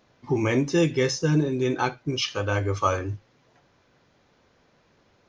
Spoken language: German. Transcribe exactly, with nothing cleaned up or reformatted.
Dokumente gestern in den Aktenschredder gefallen.